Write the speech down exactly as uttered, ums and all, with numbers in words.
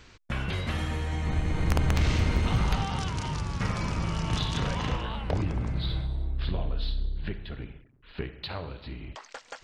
Striker wins. Flawless victory. Fatality.